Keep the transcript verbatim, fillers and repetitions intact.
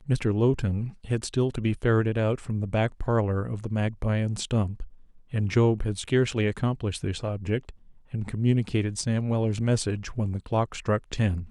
Mister Lowton had still to be ferreted out from the back parlor of the Magpie and Stump, and Job had scarcely accomplished this object and communicated Sam Weller's message when the clock struck ten.